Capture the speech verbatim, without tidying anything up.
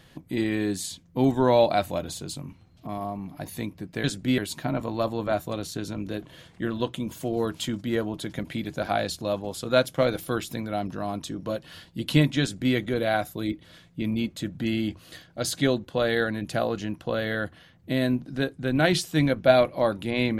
is overall athleticism. Um, I think that there's, there's kind of a level of athleticism that you're looking for to be able to compete at the highest level. So that's probably the first thing that I'm drawn to. But you can't just be a good athlete. You need to be a skilled player, an intelligent player. And the the nice thing about our game